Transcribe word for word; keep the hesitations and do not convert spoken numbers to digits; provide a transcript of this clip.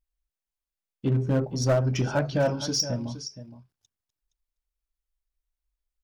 Ele foi acusado de hackear um sistema.